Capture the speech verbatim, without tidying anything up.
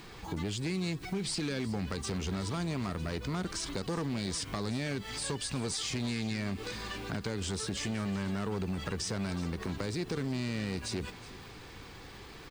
убеждений, выпустили альбом под тем же названием «Arbeit Marx», в котором исполняют собственного сочинения, а также сочиненные народом и профессиональными композиторами эти